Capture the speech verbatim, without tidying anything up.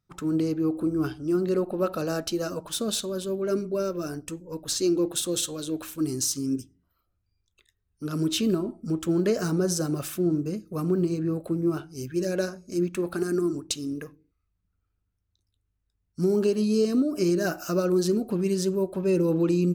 okutunda ebyokunywa, nnyongera okubakalaatira okusoosowaza obulamu bw'abantu okusinga okusoosowaza okufuna ensimbi. Nga mu kino mutunde amazzi amafumbe wamu n'ebyokunywa ebirala ebituukana n'omutindo. Mu ngeri y'emu era abalunzi mukubirizibwa okubeera obulindi